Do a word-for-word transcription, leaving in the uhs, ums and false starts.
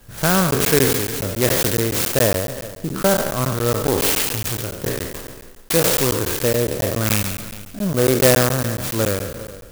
found the truth of yesterday instead, he crept under a bush into the thicket, just where the stag had lain, and lay down in its lair.